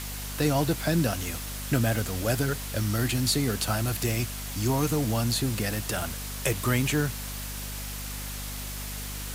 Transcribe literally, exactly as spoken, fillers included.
They all depend on you. No matter the weather, emergency, or time of day, you're the ones who get it done. At Grainger,